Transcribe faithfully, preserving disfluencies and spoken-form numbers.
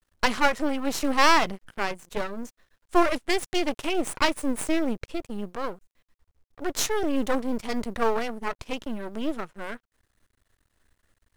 "I heartily wish you had," cries Jones, "for if this be the case, I sincerely pity you both. But surely you don't intend to go away without taking your leave of her?"